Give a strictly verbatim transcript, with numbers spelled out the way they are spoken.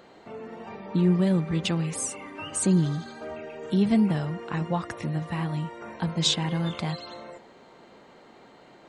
You will rejoice, singing, even though I walk through the valley of the shadow of death,